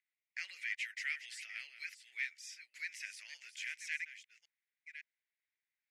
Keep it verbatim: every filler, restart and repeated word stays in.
Elevate your travel style with Quince. Quince has all the jet-setting...